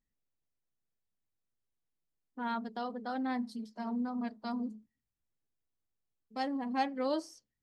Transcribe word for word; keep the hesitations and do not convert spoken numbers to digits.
हाँ बताओ बताओ, ना जीता हूँ ना मरता हूँ, पर हर रोज